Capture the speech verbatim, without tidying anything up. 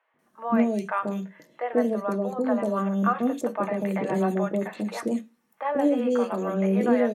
Moikka! Tervetuloa kuuntelemaan Astetta paremmin elämää podcastia. Tällä viikolla mulla oli ilo ja